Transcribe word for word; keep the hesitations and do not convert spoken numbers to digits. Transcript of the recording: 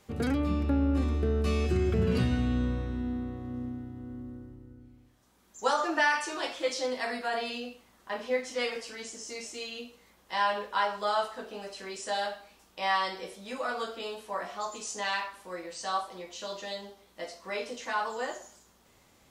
Welcome back to my kitchen, everybody. I'm here today with Teresa Soucy, and I love cooking with Teresa. And if you are looking for a healthy snack for yourself and your children that's great to travel with,